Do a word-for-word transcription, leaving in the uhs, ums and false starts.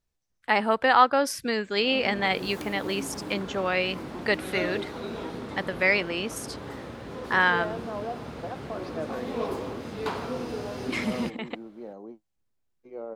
I hope it all goes smoothly and that you can at least enjoy good food at the very least. Yeah, Um, no, that that part's never an issue. Um, we, you know, we we are